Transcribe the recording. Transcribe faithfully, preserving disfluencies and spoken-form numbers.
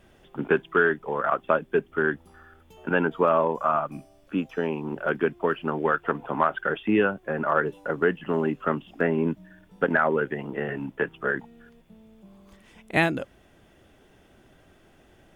in Pittsburgh or outside Pittsburgh. And then as well, um, featuring a good portion of work from Tomas Garcia, an artist originally from Spain, but now living in Pittsburgh. And